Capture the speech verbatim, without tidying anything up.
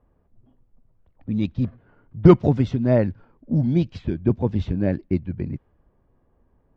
une équipe de professionnels ou mixte de professionnels et de bénévoles.